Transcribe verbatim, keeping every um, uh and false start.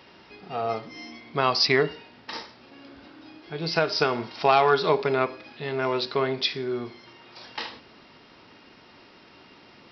uh, mouse here. I just have some flowers open up, and I was going to